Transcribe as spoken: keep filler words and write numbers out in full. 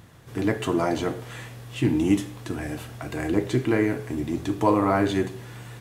electrolyzer, you need to have a dielectric layer and you need to polarize it.